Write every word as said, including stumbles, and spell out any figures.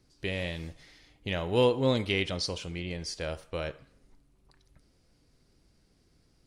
been, you know, we'll we'll engage on social media and stuff, but